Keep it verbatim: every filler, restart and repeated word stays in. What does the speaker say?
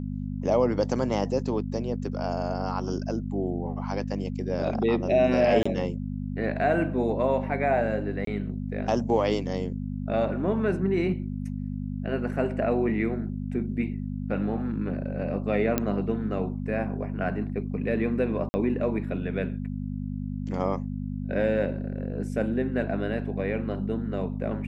الاول بيبقى تمن عيادات، والتانية بتبقى على القلب وحاجة تانية كده على بيبقى العين. ايوه، قلب واه حاجة للعين وبتاع. قلب وعين، ايوه. اه المهم يا زميلي ايه، انا دخلت اول يوم طبي. فالمهم آه، غيرنا هدومنا وبتاع واحنا قاعدين في الكلية. اليوم ده بيبقى طويل قوي، خلي بالك. اه، آه، سلمنا الامانات وغيرنا هدومنا وبتاع ومش